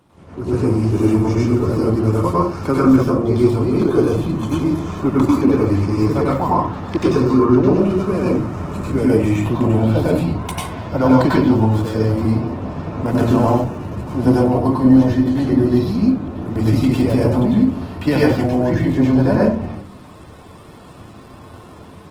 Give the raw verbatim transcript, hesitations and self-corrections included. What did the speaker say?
Vous allez manger le poisson la première fois, quand la maison est désolée, que la suite dit, le coup de la vérité, pas d'apprendre. C'est-à-dire le don de toi-même. Tu vas aller jusqu'au long de ta vie. Alors que devons-nous faire, oui? Maintenant, nous avons reconnu en Jésus-Christ le Messie, le Messie qui était attendu. Pierre répond au juif de Jérusalem.